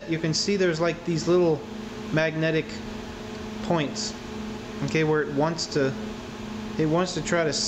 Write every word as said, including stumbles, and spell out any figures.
You can see there's like these little magnetic points, okay, where it wants to it wants to try to